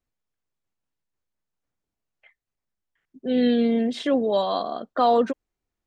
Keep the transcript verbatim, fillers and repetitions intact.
嗯，是我高中。